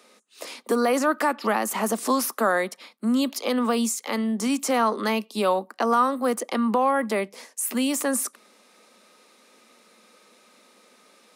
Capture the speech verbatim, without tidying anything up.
The laser-cut dress has a full skirt, nipped-in waist and detailed neck yoke, along with embroidered sleeves and skirts.